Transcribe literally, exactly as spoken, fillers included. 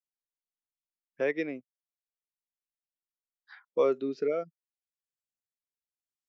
है कि नहीं? और दूसरा